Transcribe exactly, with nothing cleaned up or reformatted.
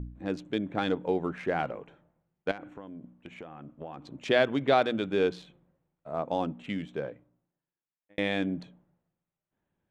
has been kind of overshadowed. That from Deshaun Watson. Chad, we got into this uh, on Tuesday, and